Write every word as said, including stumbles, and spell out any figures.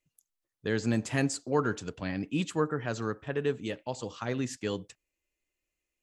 There's an intense order to the plan. Each worker has a repetitive yet also highly skilled